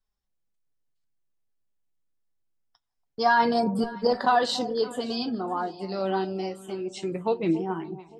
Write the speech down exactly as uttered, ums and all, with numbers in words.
Yani dile karşı bir yeteneğin mi var? Dil öğrenme senin için bir hobi mi yani?